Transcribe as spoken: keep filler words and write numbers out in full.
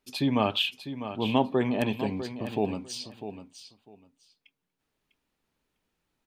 too much, too much will not bring anything to performance. performance.